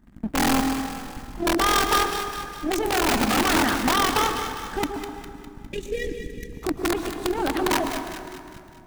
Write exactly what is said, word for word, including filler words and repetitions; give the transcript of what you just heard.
บ้าปะไม่ใช่เวลาของมันอะบ้าปะคือไอ้เชี่ยคุณคุณไม่คิดเหรอทำไม